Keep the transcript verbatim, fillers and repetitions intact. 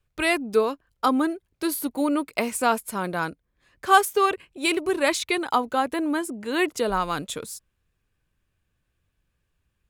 پرٛیتھ دۄہ امن تہٕ سکوٗنُک احساس ژھانٛڈان، خاص طور ییٚلہ بہٕ رش کٮ۪ن اوقاتن منٛز گٲڑۍ چلاوان چھُس۔